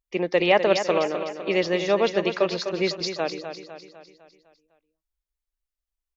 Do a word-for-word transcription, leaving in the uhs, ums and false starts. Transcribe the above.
Té notariat a Barcelona i des de jove es dedica als estudis d'història.